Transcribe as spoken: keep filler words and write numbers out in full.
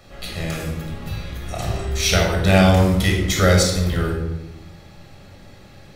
can uh, shower down, get dressed in your